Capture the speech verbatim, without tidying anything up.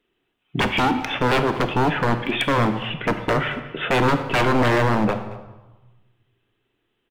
Depuis, son œuvre continue sous l'impulsion d'un disciple proche, Srinivas Nanda.